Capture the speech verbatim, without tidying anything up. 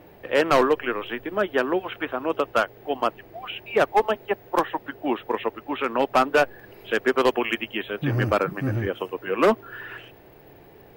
ένα ολόκληρο ζήτημα για λόγους πιθανότατα κομματικούς ή ακόμα και προσωπικούς. Προσωπικούς εννοώ πάντα σε επίπεδο πολιτικής, έτσι, mm-hmm. μην παρερμηνευτεί mm-hmm. αυτό το οποίο λέω.